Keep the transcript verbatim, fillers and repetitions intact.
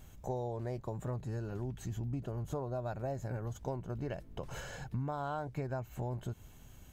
nei confronti della Luzzi, subito non solo da Varese nello scontro diretto, ma anche da Alfonso